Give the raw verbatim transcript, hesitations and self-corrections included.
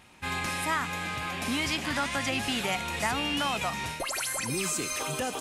さあ ミュージックドットジェーピー でダウンロード。ミュージックドット